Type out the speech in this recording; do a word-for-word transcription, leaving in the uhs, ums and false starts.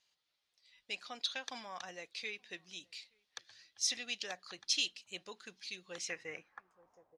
Mais contrairement à l'accueil public, celui de la critique est beaucoup plus réservé.